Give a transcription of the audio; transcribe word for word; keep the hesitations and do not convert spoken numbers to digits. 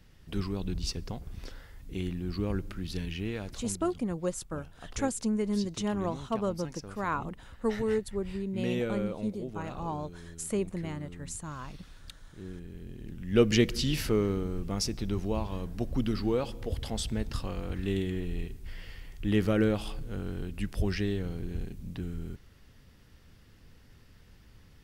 Deux joueurs de dix-sept ans. She spoke in a whisper, trusting that in the general hubbub of the crowd, her words would remain unheeded by all, save the man at her side. L'objectif, euh, ben, c'était de voir beaucoup de joueurs pour transmettre euh, les, les valeurs euh, du projet euh, de